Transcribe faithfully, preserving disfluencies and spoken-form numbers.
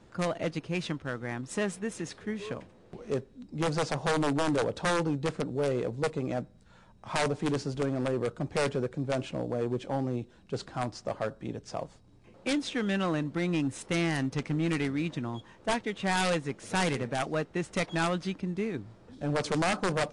Education Program says this is crucial. It gives us a whole new window, a totally different way of looking at how the fetus is doing in labor compared to the conventional way, which only just counts the heartbeat itself. Instrumental in bringing STAND to Community Regional, Doctor Chow is excited about what this technology can do. And what's remarkable about